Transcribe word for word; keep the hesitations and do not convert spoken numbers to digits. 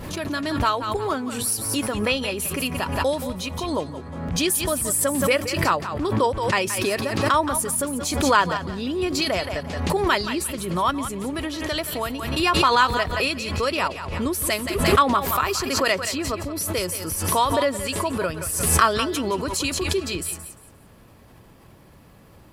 ornamental com anjos e também é escrita Ovo de Colombo. Disposição vertical. No topo, à esquerda, há uma seção intitulada Linha Direta, com uma lista de nomes e números de telefone e a palavra editorial. No centro, há uma faixa decorativa com os textos Cobras e Cobrões, além de um logotipo que diz